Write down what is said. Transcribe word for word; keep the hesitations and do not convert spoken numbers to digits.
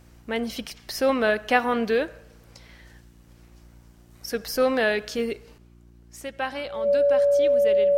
Magnifique psaume quarante-deux. Ce psaume qui est séparé en deux parties, vous allez le